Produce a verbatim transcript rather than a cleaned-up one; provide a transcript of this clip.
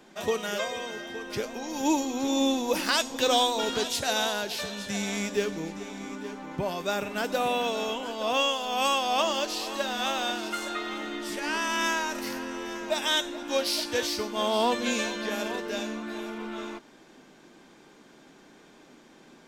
کند که او حق را به چشم دیده بود باور نداشته است. چرخ به انگشت شما می گردد